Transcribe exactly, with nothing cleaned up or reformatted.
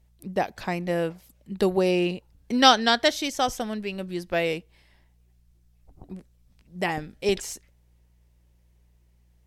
that kind of the way, not not that she saw someone being abused by them. It's